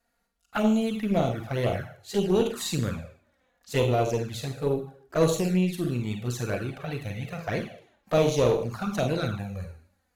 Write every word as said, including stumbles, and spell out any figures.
आंनि बिमा बिफाया जोबोद खुसिमोन जेब्ला जों बिसोरखौ गावसोरनि जुलिनि बोसोरारि फालिथायनि थाखाय बायजोआव ओंखाम जानो लांदोंमोन।